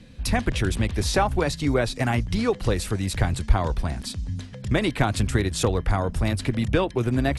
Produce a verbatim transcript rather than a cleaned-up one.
Temperatures make the Southwest U S an ideal place for these kinds of power plants. Many concentrated solar power plants could be built within the next